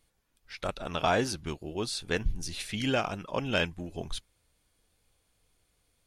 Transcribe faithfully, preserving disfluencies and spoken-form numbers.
Statt an Reisebüros wenden sich viele an Online-Buchungs-